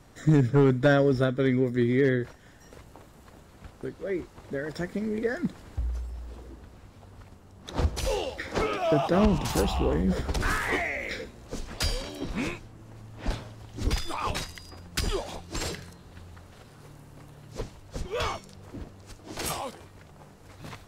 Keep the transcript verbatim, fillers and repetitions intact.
That was happening over here. Like, wait, they're attacking me again? But that was the first wave.